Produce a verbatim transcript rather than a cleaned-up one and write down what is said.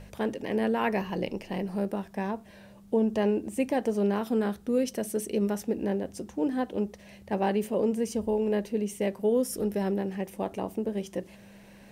Brand in einer Lagerhalle in Kleinheubach gab. Und dann sickerte so nach und nach durch, dass das eben was miteinander zu tun hat. Und da war die Verunsicherung natürlich sehr groß und wir haben dann halt fortlaufend berichtet.